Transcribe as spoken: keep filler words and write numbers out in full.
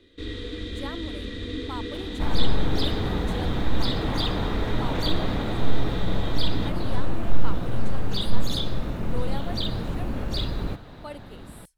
ज्यामुळे पापणीच्या अनेक राज्यात पापणी आणि यामुळे पापणीच्या केसांचे डोळ्यावर घर्षण होते. पडकेस